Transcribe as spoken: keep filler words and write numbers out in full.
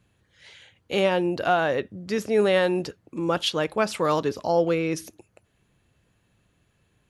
And uh, Disneyland, much like Westworld, is always